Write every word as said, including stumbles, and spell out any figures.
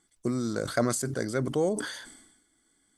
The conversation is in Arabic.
كل خمس ست اجزاء بتوعه